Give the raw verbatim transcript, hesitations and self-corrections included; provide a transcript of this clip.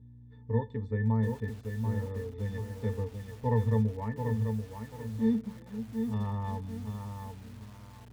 років займається в тебе програмуванням.